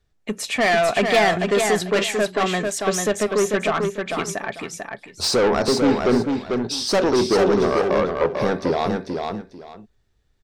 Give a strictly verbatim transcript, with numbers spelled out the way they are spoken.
It's true. It's true. Again, Again, this is wish fulfillment, wish fulfillment specifically, specifically for John, for John Cusack. Cusack. So I think so we've, been, we've been subtly building our, our, our pantheon. pantheon.